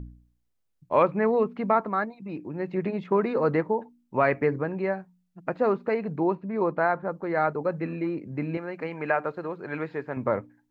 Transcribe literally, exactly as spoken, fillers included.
और उसने वो उसकी बात मानी भी, उसने चीटिंग छोड़ी और देखो वो आई पी एस बन गया। अच्छा, उसका एक दोस्त भी होता है, आप सबको याद होगा, दिल्ली दिल्ली में कहीं मिला था उसे दोस्त रेलवे स्टेशन पर।